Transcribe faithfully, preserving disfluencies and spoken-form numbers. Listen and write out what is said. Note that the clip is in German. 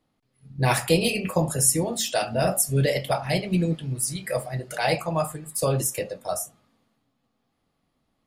Nach gängigen Kompressionsstandards würde etwa eine Minute Musik auf eine drei Komma fünf Zoll Diskette passen.